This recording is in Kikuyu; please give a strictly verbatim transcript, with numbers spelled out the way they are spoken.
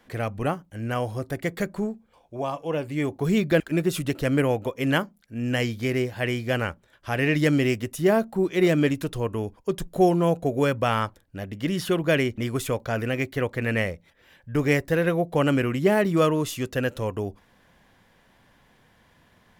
kirambura na uhotekekeku wa urathi uyu kuhinga ni gicunje kia mirongo ina na igiri hari igana. Harĩrĩria mĩrĩngĩti yaku ĩrĩa mĩritũ tondu ũtukũ no kũgwemba na digiri cia ũrugarĩ nĩ igũcoka thĩ na gĩkĩro kĩnene. Ndũgeterere gũkona mĩrũri ya riũa rũciũ tene tondu